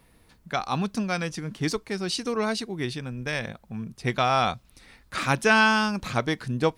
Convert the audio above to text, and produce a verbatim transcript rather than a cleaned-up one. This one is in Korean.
그러니까 아무튼 간에 지금 계속해서 시도를 하시고 계시는데 음, 제가 가장 답에 근접